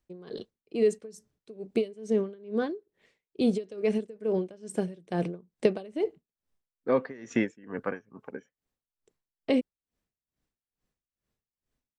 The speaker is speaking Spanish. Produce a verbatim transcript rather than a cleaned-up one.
animal. Y después tú piensas en un animal y yo tengo que hacerte preguntas hasta acertarlo. ¿Te parece? Ok, sí, sí, me parece, me parece. Eh,